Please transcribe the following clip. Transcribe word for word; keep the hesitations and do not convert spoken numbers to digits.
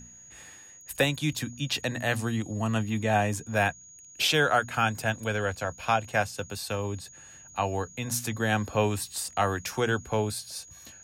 Thank you to each and every one of you guys that share our content, whether it's our podcast episodes, our Instagram posts, our Twitter posts,